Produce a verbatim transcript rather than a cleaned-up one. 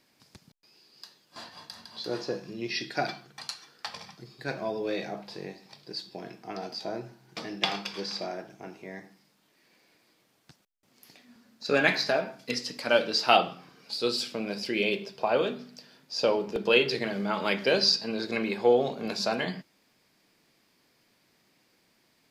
So that's it, and you should cut. You can cut all the way up to this point on that side and down to this side on here. So the next step is to cut out this hub. So this is from the three eighths plywood. So the blades are going to mount like this, and there's going to be a hole in the center.